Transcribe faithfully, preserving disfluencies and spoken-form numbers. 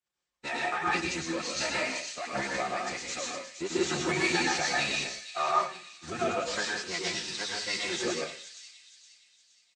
I'm getting to a second, so I'm reality. So this is a really nice idea. Um, we know what circumstances, circumstances